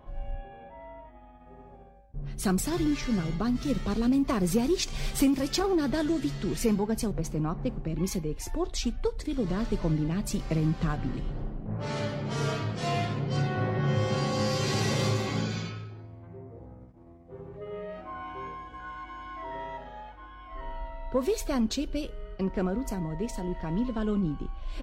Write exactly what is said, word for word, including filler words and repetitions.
Samsari, mișunau, bancheri, parlamentari, ziariști se întreceau în a da lovituri, se îmbogățeau peste noapte cu permise de export și tot felul de alte combinații rentabile. Povestea începe în cămăruța modestă a lui Camille Valonidi,